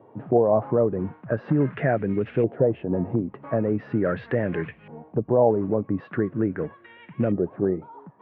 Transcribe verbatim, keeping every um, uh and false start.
For off-roading, a sealed cabin with filtration and heat and A C are standard. The Brawly won't be street legal. Number three.